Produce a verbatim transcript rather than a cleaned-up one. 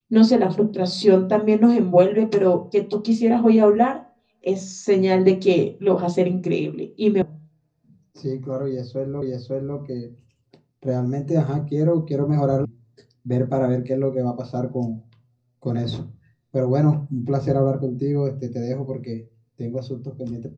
No sé, la frustración también nos envuelve, pero que tú quisieras hoy hablar es señal de que lo vas a hacer increíble. Y me Sí, claro, y eso es lo que realmente, ajá, quiero, quiero mejorar, ver para ver qué es lo que va a pasar con, con eso. Pero bueno, un placer hablar contigo, este, te dejo porque tengo asuntos pendientes.